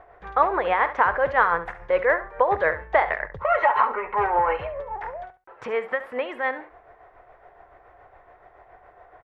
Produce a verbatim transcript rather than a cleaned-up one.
Only at Taco John's. Bigger, bolder, better. Who's a hungry boy? 'Tis the sneezin'.